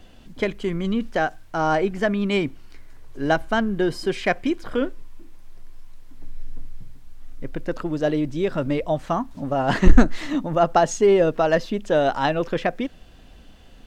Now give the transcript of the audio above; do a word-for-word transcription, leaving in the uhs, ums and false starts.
quelques minutes à, à examiner la fin de ce chapitre. Et peut-être vous allez dire, mais enfin, on va, on va passer par la suite à un autre chapitre.